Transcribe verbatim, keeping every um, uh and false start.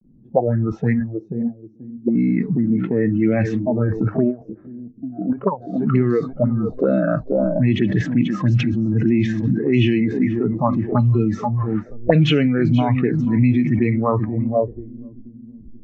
following the same the same the the U K and U S follow support uh, across Europe and uh, major dispute centres in the Middle East and Asia. You see third-party funders entering those markets and immediately being welcomed.